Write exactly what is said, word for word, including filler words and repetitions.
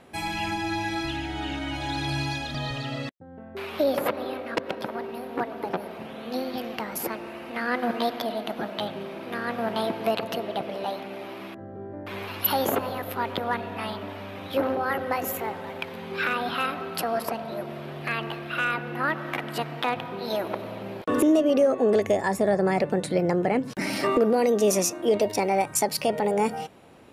ஏசாயா நாற்பத்தி ஒன்று ஒன்பது. நீ என் தாசன், நான் உன்னை தெரிந்து கொண்டேன், நான் உன்னை வெறுத்து விடவில்லை. Isaiah forty-one nine. You are my servant, I have chosen you and have not rejected you. இந்த வீடியோ உங்களுக்கு ஆசீர்வாதமாக இருக்கும்னு சொல்லி நம்புகிறேன். குட் மார்னிங் ஜீசஸ் யூடியூப் சேனலை சப்ஸ்கிரைப் பண்ணுங்கள்.